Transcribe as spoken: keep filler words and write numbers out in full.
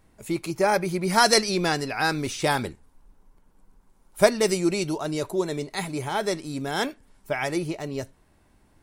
في كتابه بهذا الإيمان العام الشامل. فالذي يريد أن يكون من أهل هذا الإيمان فعليه أن